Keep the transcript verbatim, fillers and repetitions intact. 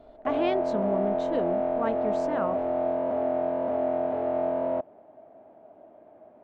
A handsome woman, too, like yourself.